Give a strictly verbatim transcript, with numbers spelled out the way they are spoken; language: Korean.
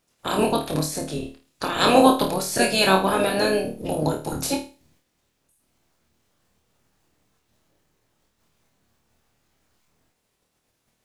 아무것도 못 쓰기. 그러니까 아무것도 못 쓰기라고 하면은 뭔가 뭐지?